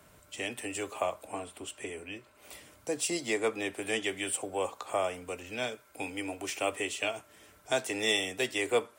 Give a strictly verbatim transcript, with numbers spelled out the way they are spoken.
젠 튼주카 관스투스 페요리 다치 예갑네 표정 접주 초보 카 임버리나 미몽 부스타 페샤 아티네 다 예갑